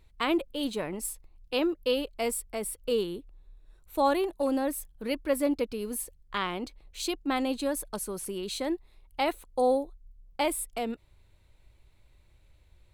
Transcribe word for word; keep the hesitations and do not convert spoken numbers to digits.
and agents एमएएसएसए, foreign owners representatives and ship managers association एफओएसएमए